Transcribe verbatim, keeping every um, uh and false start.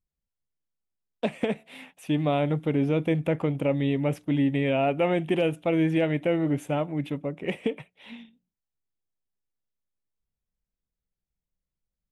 Sí, mano, pero eso atenta contra mi masculinidad. No mentiras, parce, sí, a mí también me gustaba mucho, ¿para qué?